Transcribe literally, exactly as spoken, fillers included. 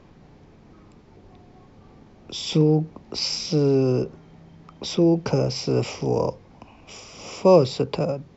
苏斯苏克斯佛 First